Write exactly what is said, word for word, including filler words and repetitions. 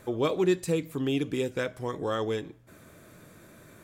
What would it take for me to be at that point where I went,